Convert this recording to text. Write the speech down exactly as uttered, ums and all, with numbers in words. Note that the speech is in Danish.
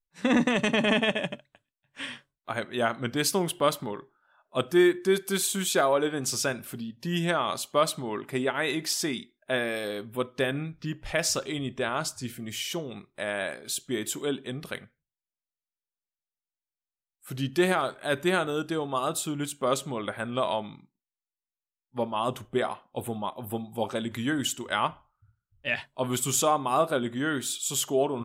Ej, ja, men det er sådan nogle spørgsmål. Og det, det, det synes jeg jo er lidt interessant, fordi de her spørgsmål kan jeg ikke se, øh, hvordan de passer ind i deres definition af spirituel ændring. Fordi det her, at det hernede, det er jo meget tydeligt spørgsmål, der handler om, hvor meget du beder, og hvor, hvor, hvor religiøs du er. Ja. Og hvis du så er meget religiøs, så scorer du en